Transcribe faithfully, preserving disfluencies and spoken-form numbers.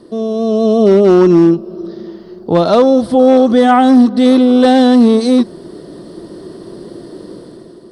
وأوفوا بعهد الله إذ